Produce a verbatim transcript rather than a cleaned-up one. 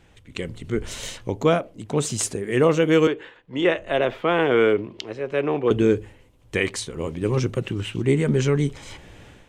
Expliquer un petit peu en quoi il consistait. Et alors j'avais mis à, à la fin euh, un certain nombre de textes. Alors évidemment, je ne vais pas tous vous les lire, mais j'en lis